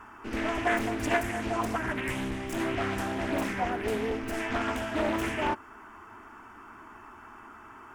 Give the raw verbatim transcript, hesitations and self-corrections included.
Nobody, nobody, nobody.